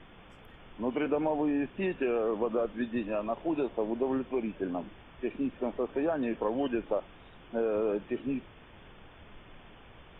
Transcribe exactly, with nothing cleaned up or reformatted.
Внутридомовые сети водоотведения находятся в удовлетворительном техническом состоянии, проводятся э, технические